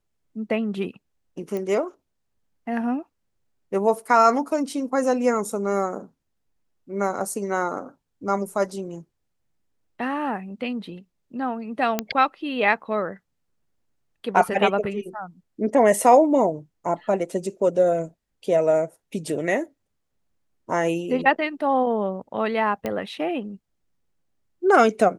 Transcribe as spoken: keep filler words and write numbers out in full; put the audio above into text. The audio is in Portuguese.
Entendi. entendeu? Aham. Eu vou ficar lá no cantinho com as alianças na, na, assim, na, na almofadinha. Ah, entendi. Não, então, qual que é a cor que A você estava paleta de. pensando? Então, é salmão, a paleta de cor da... que ela pediu, né? Você Aí. já tentou olhar pela Shein? Não, então.